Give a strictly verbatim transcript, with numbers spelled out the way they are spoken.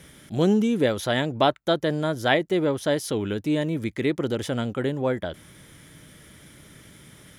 मंदी वेवसायांक बादता तेन्ना जायते वेवसाय सवलती आनी विक्रे प्रदर्शनांकडेन वळटात.